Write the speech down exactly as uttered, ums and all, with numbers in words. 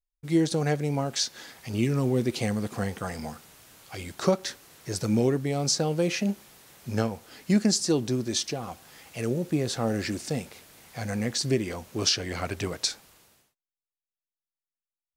gears don't have any marks, and you don't know where the cam or the crank are anymore. Are you cooked? Is the motor beyond salvation? No. You can still do this job, and it won't be as hard as you think. In our next video, we'll show you how to do it.